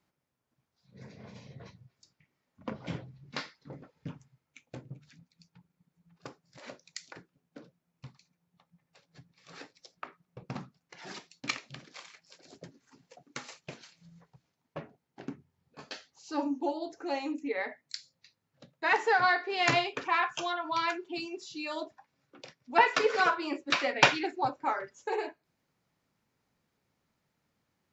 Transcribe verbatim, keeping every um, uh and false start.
Some bold claims here. Besser R P A, Caps one oh one, Kane's Shield. Wesky's not being specific. He just wants cards.